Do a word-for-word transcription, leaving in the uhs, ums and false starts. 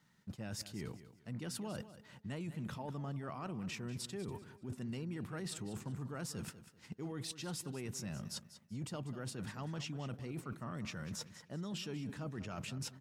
CastQ. And guess what? Now you can call them on your auto insurance too with the Name Your Price tool from Progressive. It works just the way it sounds. You tell Progressive how much you want to pay for car insurance, and they'll show you coverage options